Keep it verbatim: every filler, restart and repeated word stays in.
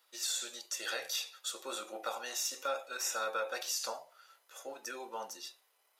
Sunni-Tehreek s'oppose au groupe armé Sipah-e-Sahaba Pakistan, pro-Deobandi.